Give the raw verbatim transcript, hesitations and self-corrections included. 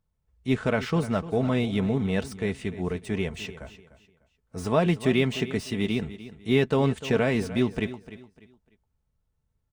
и хорошо знакомая ему мерзкая фигура тюремщика. Звали тюремщика Северин, и это он вчера избил прик...